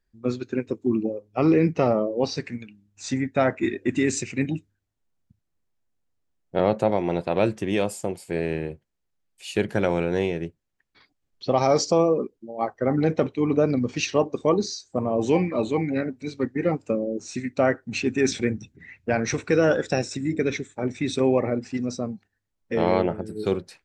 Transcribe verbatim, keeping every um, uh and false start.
بمناسبة اللي انت بتقوله ده، هل انت واثق ان السي في بتاعك اي تي اس فريندلي؟ اه طبعا، ما انا اتقابلت بيه اصلا في في الشركه الاولانيه دي. بصراحة يا اسطى، لو على الكلام اللي انت بتقوله ده ان مفيش رد خالص، فانا اظن اظن يعني بنسبة كبيرة انت السي في بتاعك مش اي تي اس فريندلي. يعني شوف كده، افتح السي في كده، شوف هل في صور، هل في مثلا اه انا حاطط آه، صورتي.